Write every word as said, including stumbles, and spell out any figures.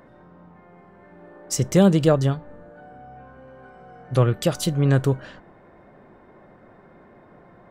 C'était un des gardiens. Dans le quartier de Minato.